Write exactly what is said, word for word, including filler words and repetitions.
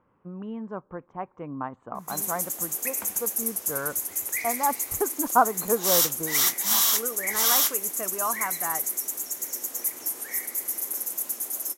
means of protecting myself. I'm trying to predict the future, and that's just not a good way to be. Absolutely, and I like what you said. We all have that